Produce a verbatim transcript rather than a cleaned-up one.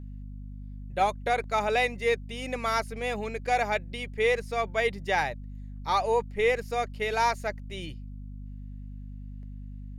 Doctor कहलनि जे तीन मासमे हुनकर हड्डी फेरसँ बढ़ि जायत आ ओ फेरसँ खेला सकतीह।